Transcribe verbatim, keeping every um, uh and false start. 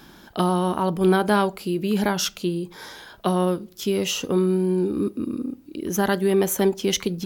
alebo nadávky, výhražky. Tiež um, zaraďujeme sem tiež, keď